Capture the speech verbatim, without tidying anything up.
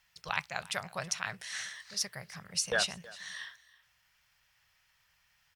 blacked out drunk one time. It was a great conversation. Yes.